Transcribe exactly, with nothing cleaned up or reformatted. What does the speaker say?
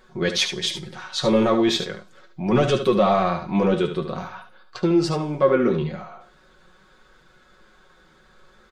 외치고 있습니다. 선언하고 있어요. 무너졌도다, 무너졌도다. 큰 성 바벨론이여.